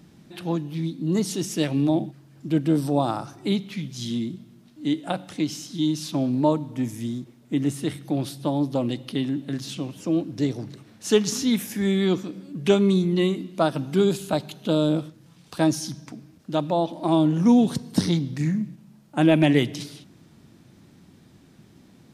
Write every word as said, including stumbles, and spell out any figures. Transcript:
introduit nécessairement de devoir étudier et apprécier son mode de vie et les circonstances dans lesquelles elles se sont déroulées. Celles-ci furent dominées par deux facteurs principaux. D'abord, un lourd tribut à la maladie.